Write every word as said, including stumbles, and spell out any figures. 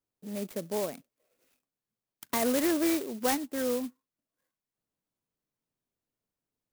nature boy. I literally went through